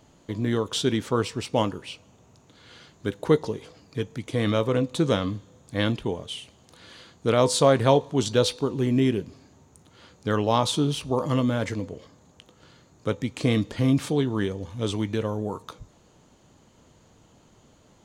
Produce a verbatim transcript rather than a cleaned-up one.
New York City first responders. But quickly, it became evident to them and to us that outside help was desperately needed. Their losses were unimaginable, but became painfully real as we did our work.